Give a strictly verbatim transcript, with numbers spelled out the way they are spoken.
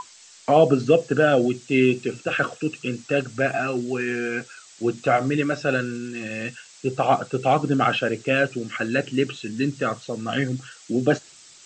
اه بالظبط بقى، وتفتحي خطوط انتاج بقى و... وتعملي مثلا آه، تتع... تتعاقدي مع شركات ومحلات لبس اللي انت هتصنعيهم وبس.